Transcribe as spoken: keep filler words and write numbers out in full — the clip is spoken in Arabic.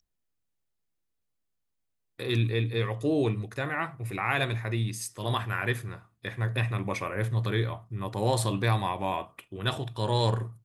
ال- ال- العقول مجتمعة، وفي العالم الحديث طالما احنا عرفنا، احنا احنا البشر عرفنا طريقة نتواصل بها مع بعض وناخد قرار